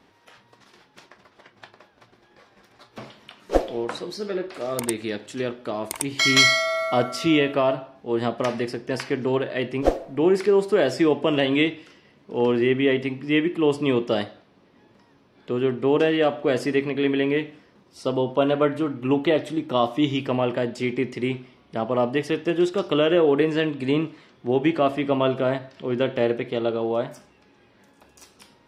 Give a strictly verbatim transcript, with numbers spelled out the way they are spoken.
और सबसे पहले कार देखिए, एक्चुअली यार काफ़ी ही अच्छी है कार। और यहाँ पर आप देख सकते हैं इसके डोर, आई थिंक डोर इसके दोस्तों ऐसे ही ओपन रहेंगे, और ये भी आई थिंक ये भी क्लोज नहीं होता है। तो जो डोर है ये आपको ऐसे ही देखने के लिए मिलेंगे, सब ओपन है, बट जो लुक है एक्चुअली काफ़ी ही कमाल का है जी टी थ्री। यहाँ पर आप देख सकते हैं जो इसका कलर है ऑरेंज एंड ग्रीन, वो भी काफ़ी कमाल का है। और इधर टायर पे क्या लगा हुआ है,